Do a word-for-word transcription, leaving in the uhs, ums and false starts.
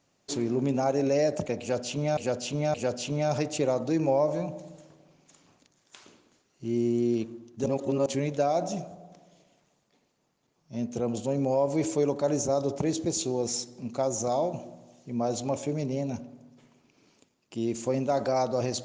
luminária elétrica que já tinha, já tinha, já tinha retirado do imóvel e dando continuidade, entramos no imóvel e foi localizado três pessoas, um casal e mais uma feminina, que foi indagado a respeito